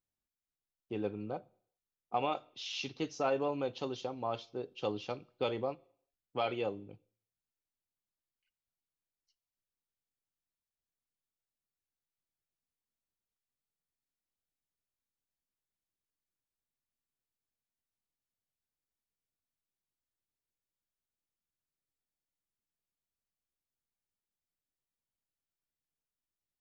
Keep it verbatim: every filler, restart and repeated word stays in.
gelirinden. Ama şirket sahibi olmaya çalışan, maaşlı çalışan gariban vergi alınıyor.